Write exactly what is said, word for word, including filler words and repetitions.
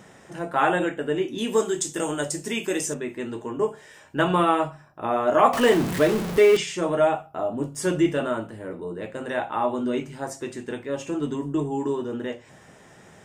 ಕಾಲಘಟ್ಟದಲ್ಲಿ ಈ ಒಂದು ಚಿತ್ರವನ್ನ ಚಿತ್ರೀಕರಿಸಬೇಕೆಂದುಕೊಂಡು ನಮ್ಮ ರಾಕ್ಲೈನ್ ವೆಂಕಟೇಶ್ ಅವರ ಮುತ್ಸದ್ದಿತನ ಅಂತ ಹೇಳ್ಬಹುದು. ಯಾಕಂದ್ರೆ ಆ ಒಂದು ಐತಿಹಾಸಿಕ ಚಿತ್ರಕ್ಕೆ ಅಷ್ಟೊಂದು ದುಡ್ಡು ಹೂಡುವುದಂದ್ರೆ